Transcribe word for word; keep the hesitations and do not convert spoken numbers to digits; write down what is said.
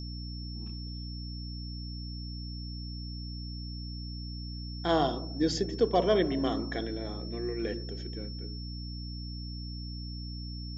Ah, ne ho sentito parlare, mi manca, nella- non l'ho letto effettivamente.